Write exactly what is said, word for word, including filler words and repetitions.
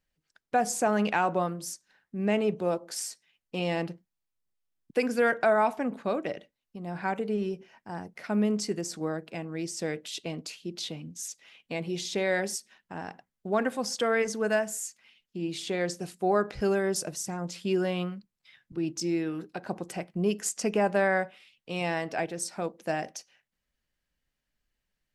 best-selling albums, many books, and things that are, are often quoted. You know, how did he uh, come into this work and research and teachings? And he shares uh, wonderful stories with us. He shares the four pillars of sound healing. We do a couple techniques together, and I just hope that